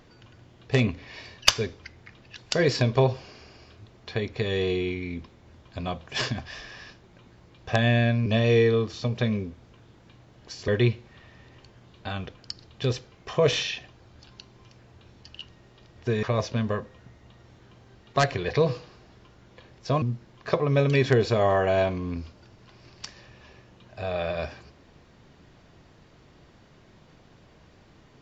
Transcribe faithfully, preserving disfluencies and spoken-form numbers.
ping. So very simple. Take a an ob pen, nail, something sturdy, and just push the cross member back a little. It's only a couple of millimeters, or um, uh,